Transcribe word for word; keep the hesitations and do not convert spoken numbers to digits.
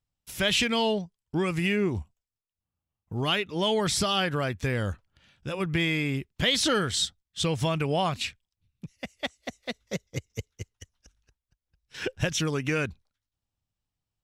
Professional review. Right lower side right there. That would be Pacers. So fun to watch. That's really good.